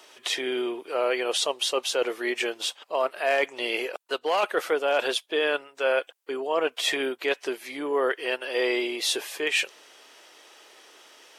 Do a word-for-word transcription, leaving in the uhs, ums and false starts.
to uh, you know some subset of regions on Agni. The blocker for that has been that we wanted to get the viewer in a sufficient